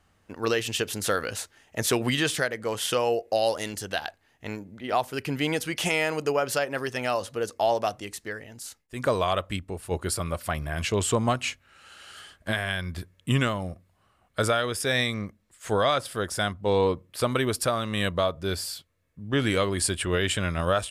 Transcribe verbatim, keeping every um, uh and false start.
relationships and service. And so we just try to go so all into that. And we offer the convenience we can with the website and everything else, but it's all about the experience. I think a lot of people focus on the financial so much. And, you know, as I was saying, for us, for example, somebody was telling me about this really ugly situation in a restaurant.